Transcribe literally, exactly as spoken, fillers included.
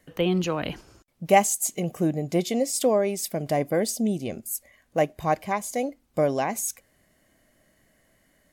that they enjoy. Guests include Indigenous stories from diverse mediums like podcasting, burlesque,